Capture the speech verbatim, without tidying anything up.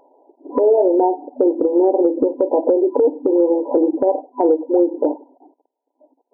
Fue además el primer religioso católico en evangelizar a los muiscas.